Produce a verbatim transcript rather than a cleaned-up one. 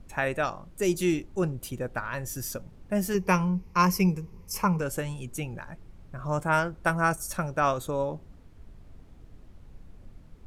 猜到这一句问题的答案是什么。但是当阿信的唱的声音一进来，然后他当他唱到说